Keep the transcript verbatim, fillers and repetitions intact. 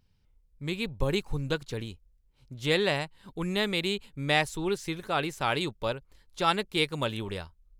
मिगी बड़ी खुंधक चढ़ी जेल्लै उ'न्नै मेरी मैसूर सिल्क आह्‌ली साड़ी उप्पर चानक केक मली ओड़ेआ।